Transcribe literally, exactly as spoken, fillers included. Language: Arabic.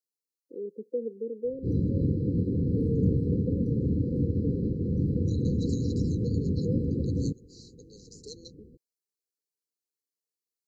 تجتهد برضه